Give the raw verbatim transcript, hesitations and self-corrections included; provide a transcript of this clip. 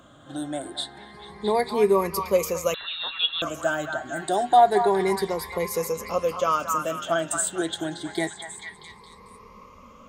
blue mage. Nor can you go into places like the diadem. And don't bother going into those places as other jobs and then trying to switch once you get